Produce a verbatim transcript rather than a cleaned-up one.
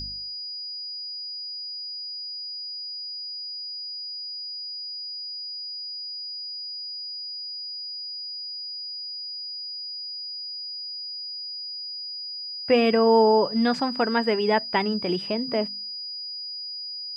Pero no son formas de vida tan inteligentes.